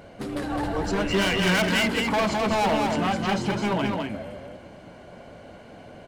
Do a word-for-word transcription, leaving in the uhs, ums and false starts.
What's that? Yeah, you have to eat the crust and all. It's not just a filling.